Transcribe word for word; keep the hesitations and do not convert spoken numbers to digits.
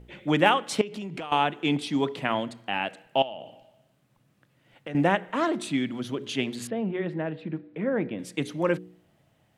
without taking God into account at all. And that attitude was what James is saying here is an attitude of arrogance. It's one of